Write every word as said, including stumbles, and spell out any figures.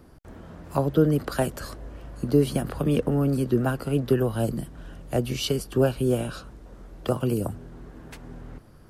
Ordonné prêtre, il devient premier aumônier de Marguerite de Lorraine, la duchesse douairière d'Orléans.